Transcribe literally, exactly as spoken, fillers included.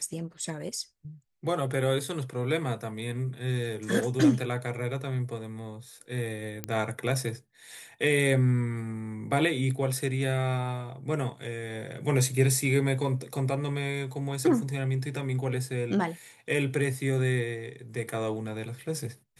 tiempo, ¿sabes? Bueno, pero eso no es problema. También eh, luego durante la carrera también podemos eh, dar clases. Em, vale, ¿y cuál sería? Bueno, eh, bueno, si quieres sígueme cont- contándome cómo es el funcionamiento y también cuál es el, Vale. el precio de, de cada una de las clases.